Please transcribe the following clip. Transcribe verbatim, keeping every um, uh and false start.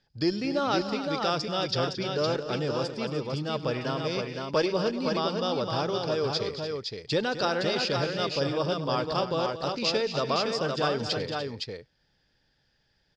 દિલ્હીના આર્થિક વિકાસના ઝડપી દર અને વસ્તી વૃદ્ધિના પરિણામે પરિવહનની માંગમાં વધારો થયો છે, જેના કારણે શહેરના પરિવહન માળખા પર અતિશય દબાણ સર્જાયું છે.